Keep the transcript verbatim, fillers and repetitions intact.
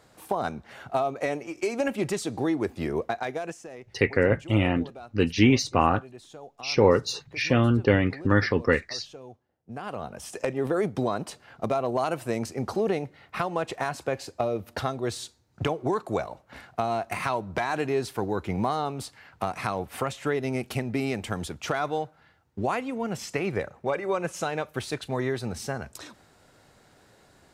fun. Um, and even if you disagree with you, I, I got to say, ticker and the G spot so shorts shown during commercial breaks. So not honest, and you're very blunt about a lot of things, including how much aspects of Congress don't work well, uh, how bad it is for working moms, uh, how frustrating it can be in terms of travel. Why do you want to stay there? Why do you want to sign up for six more years in the Senate?